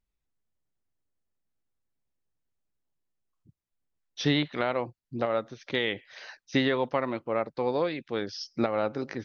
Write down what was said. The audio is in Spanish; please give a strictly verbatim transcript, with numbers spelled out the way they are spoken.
Sí, claro, la verdad es que sí llegó para mejorar todo y pues la verdad el que